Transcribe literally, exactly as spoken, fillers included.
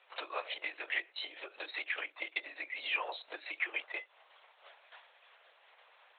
Cartographie des objectifs de sécurité et des exigences de sécurité.